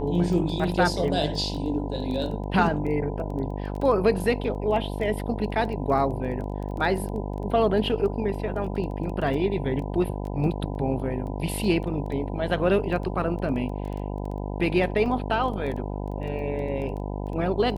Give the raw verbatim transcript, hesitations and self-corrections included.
Um joguinho que tá é só dar tiro, tá ligado? Tá mesmo, tá mesmo. Pô, eu vou dizer que eu, eu acho o C S complicado igual, velho. Mas o, o Valorant eu, eu comecei a dar um tempinho pra ele, velho. Pô, muito bom, velho. Viciei por um tempo, mas agora eu já tô parando também. Peguei até Imortal, velho. É... Um elo legal